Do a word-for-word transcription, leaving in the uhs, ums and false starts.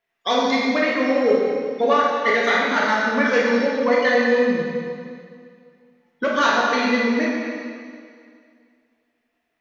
เอาจริงกูไม่ได้ดูเพราะว่าเอกสารที่ผ่านมากูไม่เคยดูเพราะกูไว้ใจมึงแล้วผ่านมาปีนึงมึงไม่